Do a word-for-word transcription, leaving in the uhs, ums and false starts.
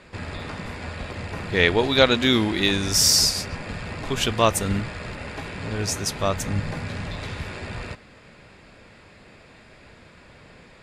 Okay, what we gotta do is push a button. Where's this button?